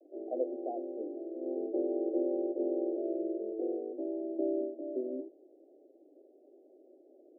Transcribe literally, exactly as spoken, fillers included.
Pada satu.